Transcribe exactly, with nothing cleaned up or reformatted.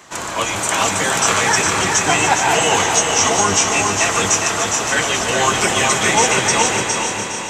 Out there, it's between boys, George and Everett. Apparently, Ward, the young